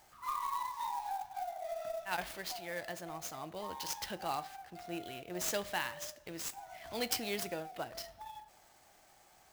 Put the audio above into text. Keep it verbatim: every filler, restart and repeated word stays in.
Our first year as an ensemble, it just took off completely. It was so fast. It was only two years ago, but